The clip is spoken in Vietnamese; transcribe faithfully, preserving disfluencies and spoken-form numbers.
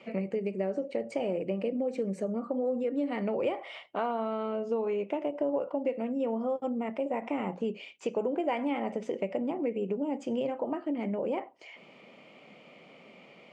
Cái từ việc giáo dục cho trẻ đến cái môi trường sống nó không ô nhiễm như Hà Nội á, ờ, rồi các cái cơ hội công việc nó nhiều hơn mà cái giá cả thì chỉ có đúng cái giá nhà là thực sự phải cân nhắc, bởi vì đúng là chị nghĩ nó cũng mắc hơn Hà Nội á.